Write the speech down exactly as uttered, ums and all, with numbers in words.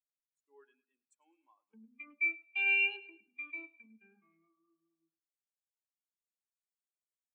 stored in, in tone modules.